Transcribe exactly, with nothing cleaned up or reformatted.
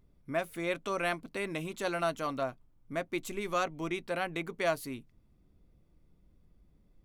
ਮੈਂ ਫਿਰ ਤੋਂ ਰੈਂਪ 'ਤੇ ਨਹੀਂ ਚੱਲਣਾ ਚਾਹੁੰਦਾ। ਮੈਂ ਪਿਛਲੀ ਵਾਰ ਬੁਰੀ ਤਰ੍ਹਾਂ ਡਿੱਗ ਪਿਆ ਸੀ।